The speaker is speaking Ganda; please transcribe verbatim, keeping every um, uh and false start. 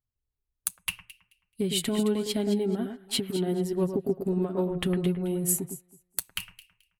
Ekitongole kya NEMA kivunaanyizibwa ku kukuuma obutonde bw'ensi.